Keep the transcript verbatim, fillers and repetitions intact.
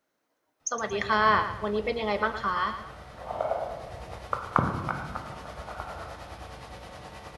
สวัสดีค่ะ วันนี้เป็นยังไงบ้างคะ